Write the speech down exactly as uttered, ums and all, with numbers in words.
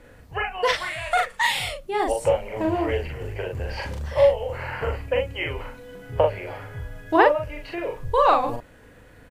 Yes. Well done, you're really, really good at this. Oh, thank you. Love you. What? I love you too. Whoa.